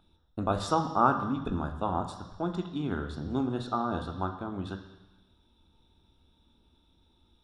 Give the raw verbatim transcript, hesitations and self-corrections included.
and by some odd leap in my thoughts, the pointed ears and luminous eyes of Montgomery's